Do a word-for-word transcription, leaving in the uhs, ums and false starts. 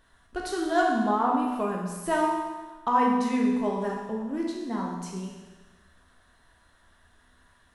But to love Marmee for himself, I do call that originality.